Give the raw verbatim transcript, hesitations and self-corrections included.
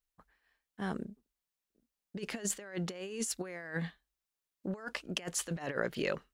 Um, because there are days where work gets the better of you.